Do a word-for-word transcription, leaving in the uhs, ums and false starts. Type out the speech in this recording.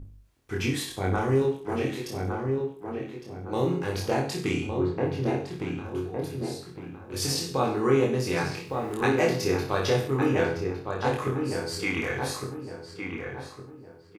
Produced by Mariel, projected by Mariel, projected by Mum and Dad to Be, Mum and Dad to Be, assisted by Maria Miziak, and edited by Jeff Marino at Cremino Studios.